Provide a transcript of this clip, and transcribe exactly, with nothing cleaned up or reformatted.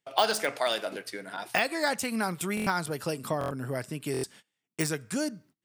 I'll just get a parlay the under two and a half. Edgar got taken on three times by Clayton Carpenter, who I think is is a good